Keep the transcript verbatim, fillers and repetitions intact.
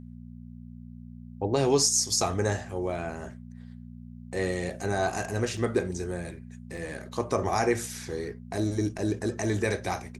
والله بص بص يا عمنا، هو آه، انا انا ماشي بمبدأ من زمان. آه، كتر معارف، آه، قلل قلل قلل قلل الدايره بتاعتك.